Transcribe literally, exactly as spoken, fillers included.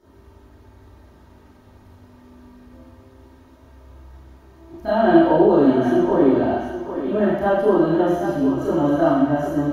当然偶尔也是会的，因为他做人家事情这么让人家生